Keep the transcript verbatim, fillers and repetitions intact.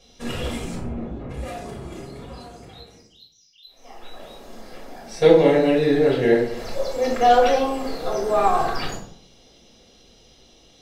So, what are you doing here? We're building a wall.